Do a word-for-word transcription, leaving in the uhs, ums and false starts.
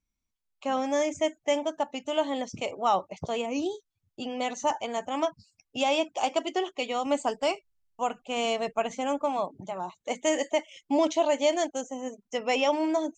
que uno dice, tengo capítulos en los que, wow, estoy ahí inmersa en la trama, y hay, hay capítulos que yo me salté porque me parecieron como, ya va, este, este, mucho relleno, entonces yo veía unos